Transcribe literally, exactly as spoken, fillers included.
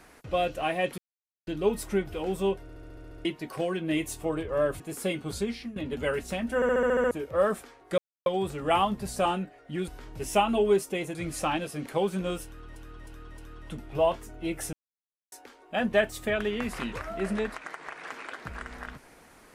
but I had to the load script also get the coordinates for the Earth. The same position in the very center. The Earth goes around the Sun. Use the Sun always stays using sinus and cosinus to plot x, and that's fairly easy, isn't it?